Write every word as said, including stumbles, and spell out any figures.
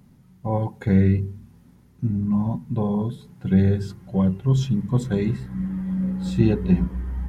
Ok. Uno, dos, tres, cuatro, cinco, seis, siete.